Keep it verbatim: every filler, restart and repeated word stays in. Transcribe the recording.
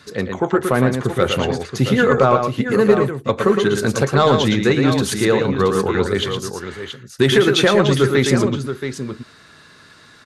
and corporate finance professionals to hear about the innovative approaches and technology they use to scale and grow organizations. They share the challenges they're facing with